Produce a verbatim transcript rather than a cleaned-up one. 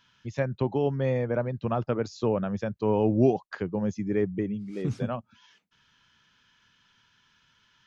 mi sento come veramente un'altra persona, mi sento woke, come si direbbe in inglese, no?